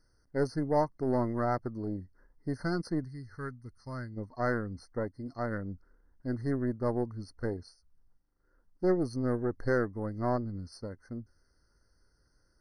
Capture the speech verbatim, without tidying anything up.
As he walked along rapidly, he fancied he heard the clang of iron striking iron, and he redoubled his pace. There was no repair going on in his section.